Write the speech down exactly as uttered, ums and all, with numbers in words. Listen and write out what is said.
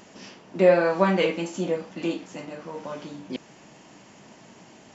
The one that you can see the legs and the whole body.